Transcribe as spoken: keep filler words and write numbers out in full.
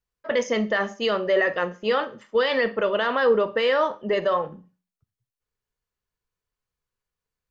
La presentación de la canción fue en el programa europeo The Dome.